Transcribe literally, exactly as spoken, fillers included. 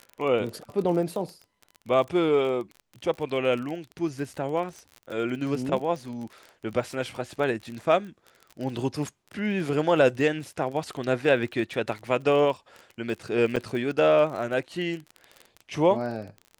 Ouais. Donc c'est un peu dans le même sens. Bah un peu, euh, tu vois, pendant la longue pause des Star Wars, euh, le nouveau Star Mhm. Wars où le personnage principal est une femme, on ne retrouve plus vraiment l'A D N Star Wars qu'on avait avec, euh, tu vois, Dark Vador, le maître, euh, maître Yoda, Anakin, tu vois? Ouais.